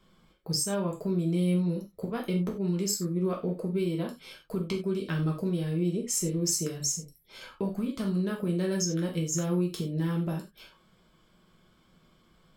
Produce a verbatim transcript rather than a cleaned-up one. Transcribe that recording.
ku ssaawa kkumi n'emu kuba ebbugumu lisuubirwa okubeera ku diguli amakumi abiri selusiyasi. Okuyita mu nnaku endala zonna eza wiiki ennamba